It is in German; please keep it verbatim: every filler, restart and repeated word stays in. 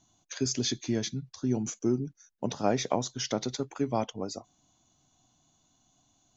christliche Kirchen, Triumphbögen und reich ausgestattete Privathäuser.